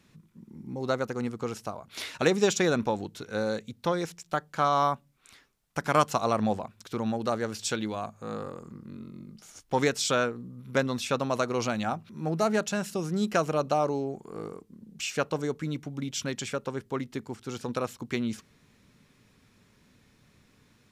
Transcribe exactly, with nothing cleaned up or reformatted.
Mołdawia tego nie wykorzystała. Ale ja widzę jeszcze jeden powód i to jest taka, taka raca alarmowa, którą Mołdawia wystrzeliła w powietrze, będąc świadoma zagrożenia. Mołdawia często znika z radaru światowej opinii publicznej czy światowych polityków, którzy są teraz skupieni